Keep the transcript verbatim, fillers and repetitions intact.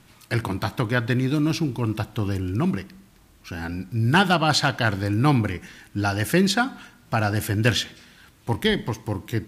el contacto que ha tenido no es un contacto del nombre. O sea, nada va a sacar del nombre la defensa para defenderse. ¿Por qué? Pues porque